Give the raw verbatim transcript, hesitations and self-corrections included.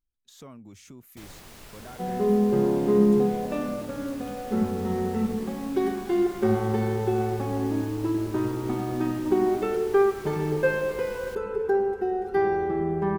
sun go show face for that